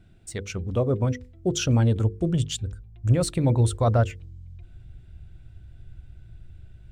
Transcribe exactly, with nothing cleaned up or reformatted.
przebudowy bądź utrzymanie dróg publicznych. Wnioski mogą składać